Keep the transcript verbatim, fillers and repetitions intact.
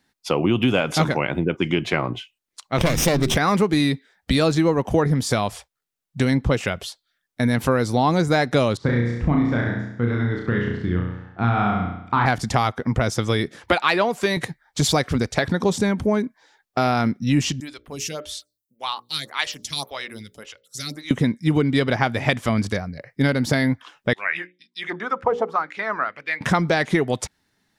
So we'll do that at some okay. point. I think that's a good challenge. Okay, so the challenge will be B L Z will record himself doing push-ups, and then for as long as that goes, say it's twenty seconds, but I think it's gracious to you. Um, I have to talk impressively, but I don't think, just like from the technical standpoint, um, you should do the push-ups while like I should talk while you're doing the push-ups, because I don't think you can. You wouldn't be able to have the headphones down there. You know what I'm saying? Like right. you, you can do the push-ups on camera, but then come back here. We'll. T-